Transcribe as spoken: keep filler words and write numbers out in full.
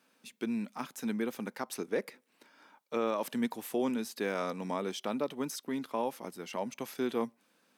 Ich bin acht Zentimeter von der Kapsel weg. Äh, auf dem Mikrofon ist der normale Standard-Windscreen drauf, also der Schaumstofffilter.